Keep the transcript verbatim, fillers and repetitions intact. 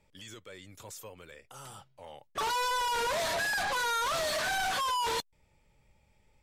L'isopaïne transforme les A en